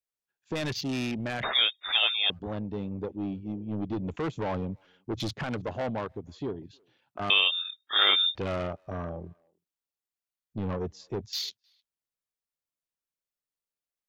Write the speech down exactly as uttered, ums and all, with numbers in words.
fantasy mash blending that we you know, we did in the first volume, which is kind of the hallmark of the series. Uh, uh, uh, you know, it's it's